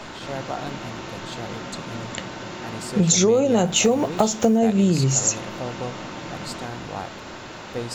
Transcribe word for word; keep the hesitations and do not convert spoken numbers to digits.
Джой, на чем остановились?